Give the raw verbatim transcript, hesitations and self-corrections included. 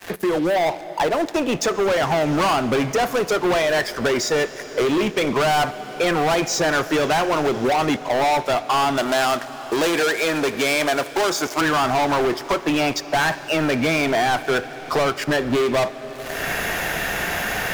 field wall. I don't think he took away a home run, but he definitely took away an extra base hit, a leaping grab in right center field. That one with Wandy Peralta on the mound later in the game. And of course, the three-run homer, which put the Yanks back in the game after Clarke Schmidt gave up